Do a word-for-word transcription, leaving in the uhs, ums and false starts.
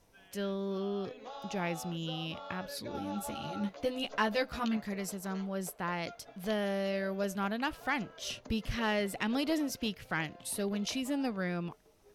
still drives me absolutely insane. Then the other common criticism was that there was not enough French because Emily doesn't speak French. So when she's in the room,